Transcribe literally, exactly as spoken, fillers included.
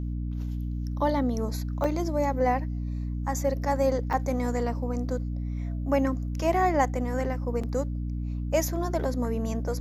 Hola amigos, hoy les voy a hablar acerca del Ateneo de la Juventud. Bueno, ¿qué era el Ateneo de la Juventud? Es uno de los movimientos